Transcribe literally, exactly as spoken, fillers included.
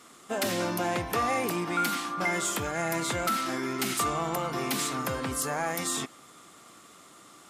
My baby, my treasure， 爱与理做我理想和你在一起。